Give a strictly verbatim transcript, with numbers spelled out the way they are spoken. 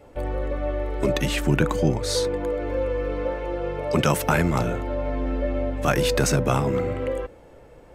Und ich wurde groß. Und auf einmal war ich das Erbarmen.